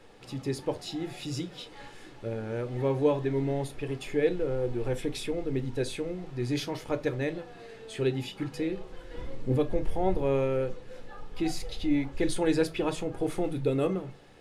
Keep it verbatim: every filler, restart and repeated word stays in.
Activité sportive, physique. Euh, on va avoir des moments spirituels, euh, de réflexion, de méditation, des échanges fraternels sur les difficultés. On va comprendre euh, qu'est-ce qui est, quelles sont les aspirations profondes d'un homme,